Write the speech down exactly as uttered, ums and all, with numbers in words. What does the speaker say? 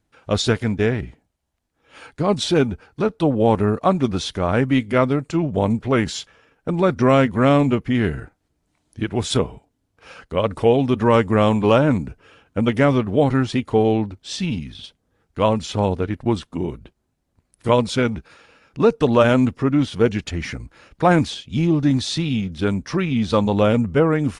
A second day. God said, Let the water under the sky be gathered to one place, and let dry ground appear. It was so. God called the dry ground land, and the gathered waters he called seas. God saw that it was good. God said, Let the land produce vegetation, plants yielding seeds, and trees on the land bearing